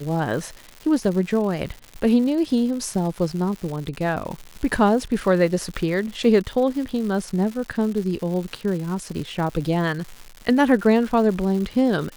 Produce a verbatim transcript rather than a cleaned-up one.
was, he was overjoyed, but he knew he himself was not the one to go, because before they disappeared, she had told him he must never come to the old curiosity shop again, and that her grandfather blamed him